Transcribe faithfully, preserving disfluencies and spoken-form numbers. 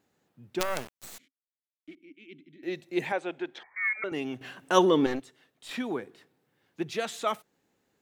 does. It, it, it, it has a determining element to it. The just suffer